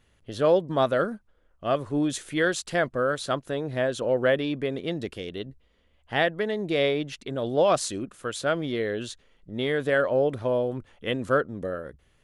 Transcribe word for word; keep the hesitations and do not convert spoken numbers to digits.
His old mother, of whose fierce temper something has already been indicated, had been engaged in a lawsuit for some years near their old home in Württemberg.